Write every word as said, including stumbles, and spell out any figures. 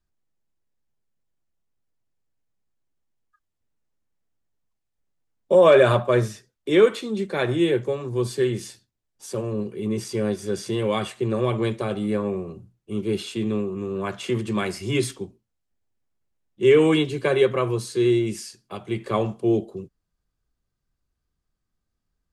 Olha, rapaz, eu te indicaria, como vocês são iniciantes assim, eu acho que não aguentariam investir num, num ativo de mais risco. Eu indicaria para vocês aplicar um pouco